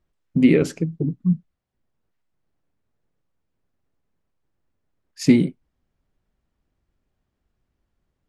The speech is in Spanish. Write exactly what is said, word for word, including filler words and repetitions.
Dios, qué poco. Sí,